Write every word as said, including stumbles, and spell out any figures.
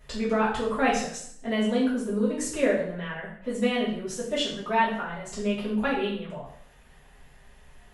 to be brought to a crisis, and as Link was the moving spirit in the matter, his vanity was sufficiently gratified as to make him quite amiable.